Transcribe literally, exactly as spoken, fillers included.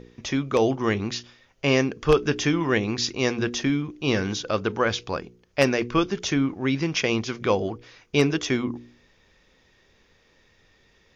two gold rings and put the two rings in the two ends of the breastplate. And they put the two wreathen chains of gold in the two